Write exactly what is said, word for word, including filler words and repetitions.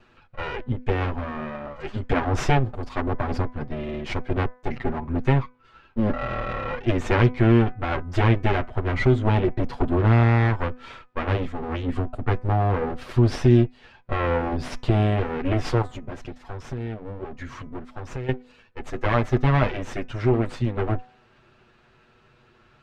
euh, hyper, euh, hyper anciennes, contrairement par exemple à des championnats tels que l'Angleterre. Euh, et c'est vrai que bah, direct dès la première chose, ouais, les pétrodollars, euh, voilà, ils vont, ils vont complètement euh, fausser euh, ce qu'est euh, l'essence du basket français ou euh, du football français, et cetera, et cetera. Et c'est toujours aussi une